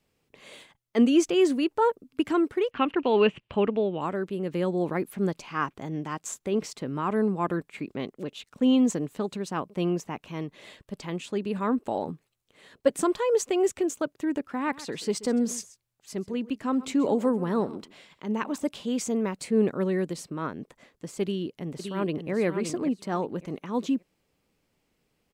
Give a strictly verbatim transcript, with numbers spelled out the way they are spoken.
And these days, we've become pretty comfortable with potable water being available right from the tap, and that's thanks to modern water treatment, which cleans and filters out things that can potentially be harmful. But sometimes things can slip through the cracks or systems simply become too overwhelmed. And that was the case in Mattoon earlier this month. The city and the surrounding area recently dealt with an algae